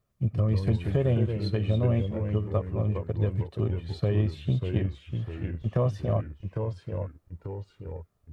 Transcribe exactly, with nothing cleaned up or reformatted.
Então, então isso é diferente, diferente, isso aí já não entra no que eu estava falando de perder a virtude, isso aí é instintivo. Então assim, ó, então assim, ó, então assim, ó.